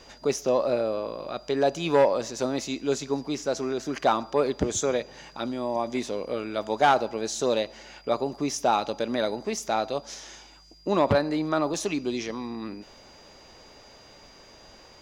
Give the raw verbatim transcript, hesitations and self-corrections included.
Questo eh, appellativo secondo me si, lo si conquista sul, sul campo. Il professore, a mio avviso, l'avvocato professore lo ha conquistato, per me l'ha conquistato. Uno prende in mano questo libro e dice